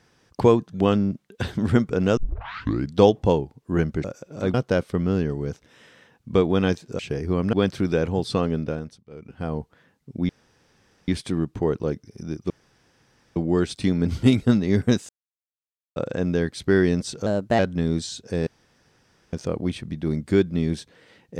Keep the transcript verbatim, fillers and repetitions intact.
Quote one, another, Dolpo Rinpoche, I'm not that familiar with, but when I, who I'm not, went through that whole song and dance about how we used to report like the, the worst human being on the earth uh, and their experience of uh, bad news. Uh, I thought we should be doing good news.